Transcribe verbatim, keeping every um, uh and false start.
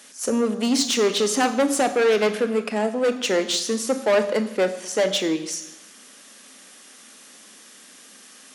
Some of these churches have been separated from the Catholic Church since the fourth and fifth centuries.